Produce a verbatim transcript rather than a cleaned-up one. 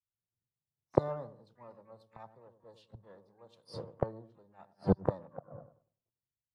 Salmon is one of the most popular fish and very delicious, but usually not sustainable.